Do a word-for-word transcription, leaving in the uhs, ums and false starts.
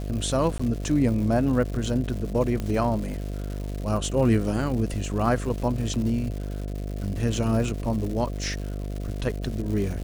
Himself and the two young men represented the body of the army, whilst Oliver, with his rifle upon his knee and his eyes upon the watch, protected the rear.